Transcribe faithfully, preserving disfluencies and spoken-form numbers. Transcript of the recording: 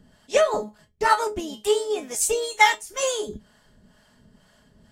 Yo, double B D in the C, that's me!